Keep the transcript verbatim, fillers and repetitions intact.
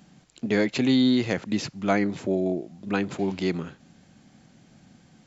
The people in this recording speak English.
they actually have this blindfold blindfold game ah